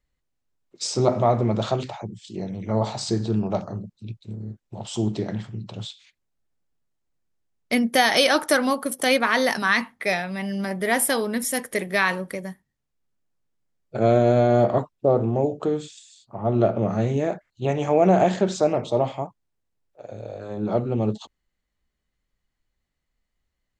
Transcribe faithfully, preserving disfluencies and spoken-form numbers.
بس لا، بعد ما دخلت حد يعني اللي هو حسيت انه لا، أنا كنت مبسوط يعني في المدرسة. انت ايه اكتر موقف طيب علق معاك من المدرسة ونفسك ترجع له كده؟ آه، أكتر موقف علق معايا يعني هو أنا آخر سنة بصراحة، آه، اللي قبل ما نتخرج